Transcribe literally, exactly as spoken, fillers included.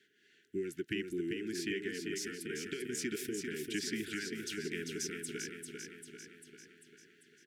Whereas the people who only see a game on a Saturday, or don't even see the full game, just see highlights from the game on a Saturday,